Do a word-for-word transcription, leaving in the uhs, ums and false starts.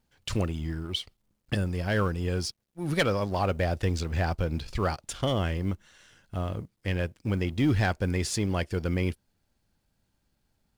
twenty years. And the irony is we've got a, a lot of bad things that have happened throughout time. Uh, and it, when they do happen, they seem like they're the main